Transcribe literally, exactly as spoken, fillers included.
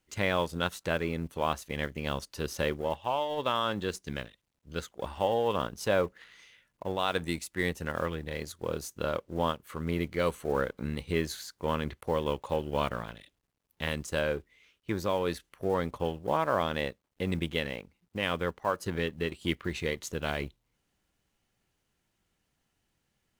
details, enough study and philosophy and everything else to say, well, hold on just a minute. Just hold on. So a lot of the experience in our early days was the want for me to go for it and his wanting to pour a little cold water on it. And so he was always pouring cold water on it in the beginning. Now, there are parts of it that he appreciates that I